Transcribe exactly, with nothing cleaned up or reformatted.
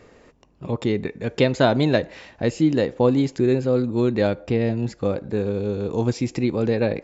Okay, the, the camps ah I mean like I see like poly students all go their camps got the overseas trip all that right